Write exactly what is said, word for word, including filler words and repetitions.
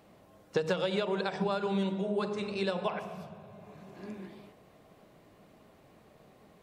تتغير الأحوال من قوة إلى ضعف،